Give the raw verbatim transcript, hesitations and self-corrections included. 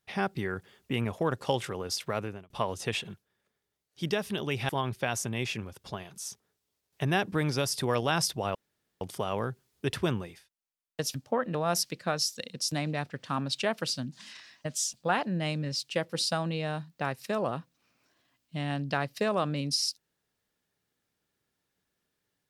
happier being a horticulturalist rather than a politician. He definitely had a long fascination with plants. And that brings us to our last wildflower, the twin leaf. It's important to us because it's named after Thomas Jefferson. Its Latin name is Jeffersonia diphylla, and diphylla means